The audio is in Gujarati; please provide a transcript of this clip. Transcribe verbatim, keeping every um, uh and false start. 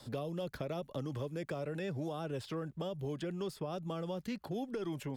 અગાઉના ખરાબ અનુભવને કારણે હું આ રેસ્ટોરન્ટમાં ભોજનનો સ્વાદ માણવાથી ખૂબ ડરું છું.